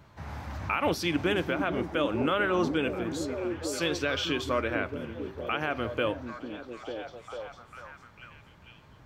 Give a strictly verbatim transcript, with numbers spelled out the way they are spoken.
I don't see the benefit. I haven't felt none of those benefits since that shit started happening. I haven't felt